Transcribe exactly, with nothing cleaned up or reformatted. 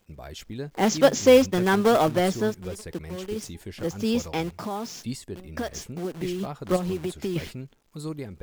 Beispiele. Expert says the number of vessels über segmentspezifische Anforderungen. Dies wird Ihnen helfen, die Sprache des Kunden zu sprechen und so die am